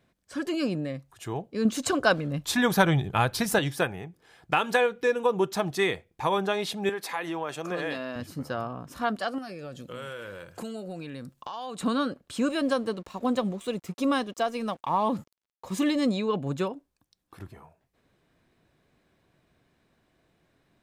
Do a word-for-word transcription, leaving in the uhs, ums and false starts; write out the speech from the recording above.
설득력 있네. 그죠? 이건 추천감이네. 칠육사육님, 아, 칠사육사님. 남 잘되는 건 못 참지. 박 원장이 심리를 잘 이용하셨네. 그러네, 진짜. 사람 짜증나게 해가지고. 네. 공오공일님. 아우, 저는 비흡연자인데도 박 원장 목소리 듣기만 해도 짜증이 나고, 아우, 거슬리는 이유가 뭐죠? 그러게요.